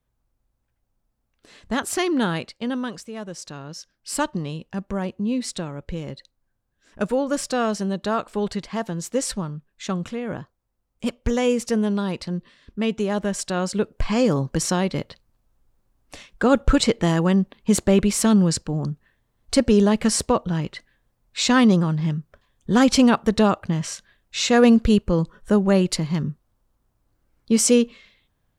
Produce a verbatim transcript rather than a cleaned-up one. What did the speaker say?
That same night, in amongst the other stars, suddenly a bright new star appeared. Of all the stars in the dark vaulted heavens, this one shone clearer. It blazed in the night and made the other stars look pale beside it. God put it there when his baby son was born, to be like a spotlight, shining on him, lighting up the darkness, showing people the way to him. You see,